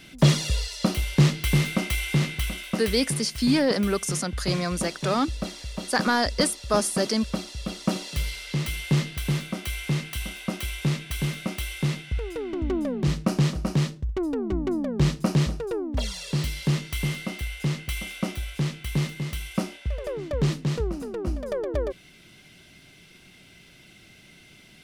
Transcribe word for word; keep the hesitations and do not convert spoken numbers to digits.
Du bewegst dich viel im Luxus- und Premium-Sektor. Sag mal, ist Boss seitdem...